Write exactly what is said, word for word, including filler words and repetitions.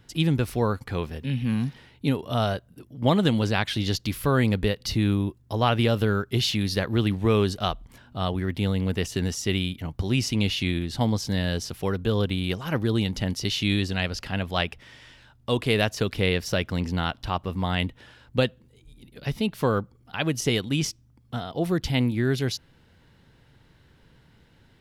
even before COVID. Mm-hmm. You know, uh, one of them was actually just deferring a bit to a lot of the other issues that really rose up. Uh, we were dealing with this in the city, you know, policing issues, homelessness, affordability, a lot of really intense issues. And I was kind of like, okay, that's okay if cycling's not top of mind. But I think for, I would say at least uh, over ten years or so,